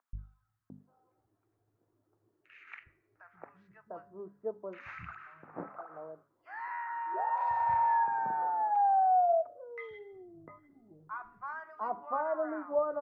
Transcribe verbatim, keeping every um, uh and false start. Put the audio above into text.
Tapos kapag lawan. I finally won